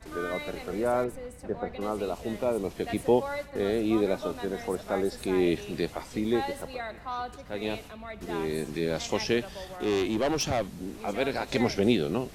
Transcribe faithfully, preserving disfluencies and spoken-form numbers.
delegado territorial, de personal de la Junta, de nuestro equipo eh, y de las asociaciones forestales que, de Facile, que está por España, de, de Asfose, eh, y vamos a, a ver a qué hemos venido, ¿no?